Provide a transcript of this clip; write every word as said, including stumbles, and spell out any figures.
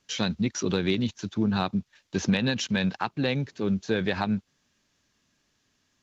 Deutschland nichts oder wenig zu tun haben, das Management ablenkt. Und äh, wir haben